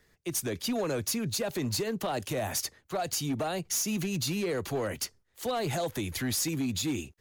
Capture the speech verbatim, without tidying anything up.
It's the Q one oh two Jeff and Jen podcast, brought to you by C V G Airport. Fly healthy through C V G.